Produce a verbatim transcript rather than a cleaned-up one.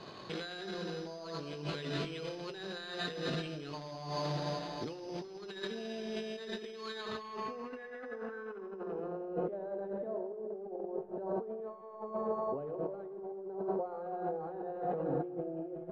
عباد الله يكبرونها تكبيرا يوفون بالنذر ويخافون يوما كان شره مستطيرا ويطعمون الطعام على حبه